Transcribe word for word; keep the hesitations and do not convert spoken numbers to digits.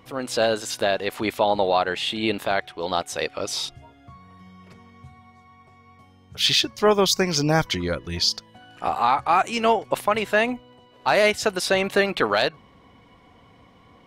Catherine says that if we fall in the water, she, in fact, will not save us. She should throw those things in after you, at least. Uh, I, I, you know, a funny thing? I, I said the same thing to Red.